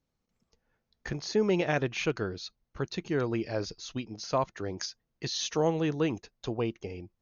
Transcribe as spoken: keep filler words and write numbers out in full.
Consuming added sugars, particularly as sweetened soft drinks, is strongly linked to weight gain.